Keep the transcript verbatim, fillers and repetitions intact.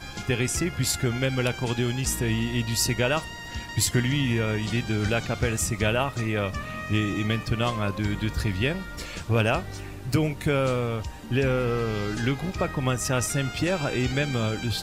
intéressé, puisque même l'accordéoniste est, est du Ségala, puisque lui, euh, il est de la Capelle Ségala et, euh, et, et maintenant de, de Trévien. Voilà. Donc, euh, le, le groupe a commencé à Saint-Pierre et même le